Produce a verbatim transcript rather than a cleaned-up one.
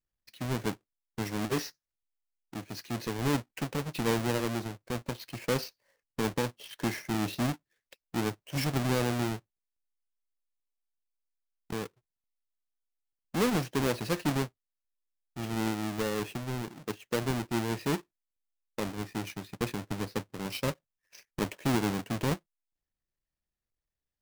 ce qu'il veut, en fait. Moi, je le laisse. Il fait ce qu'il veut. C'est vraiment tout le temps qu'il va revenir à la maison. Peu importe ce qu'il fasse, peu importe ce que je fais aussi, il va toujours revenir à la maison. Ouais. Non, justement, c'est ça qui est bien. Il va, il va super bien me dresser. Enfin, dresser, je sais pas si on peut dire ça pour un chat. En tout cas, il revient tout le temps.